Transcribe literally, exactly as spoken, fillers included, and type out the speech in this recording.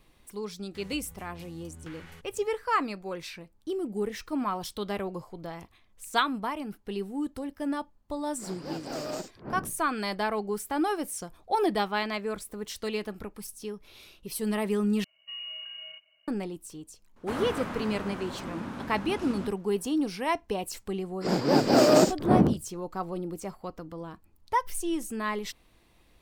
Служники, да и стражи ездили. Эти верхами больше. Им и горюшка мало, что дорога худая. Сам барин в полевую только на полозу ездит. Как санная дорога установится, он и давай наверстывать, что летом пропустил. И все норовил не налететь. Уедет примерно вечером, а к обеду на другой день уже опять в полевой. Подловить его кого-нибудь охота была. Так все и знали, что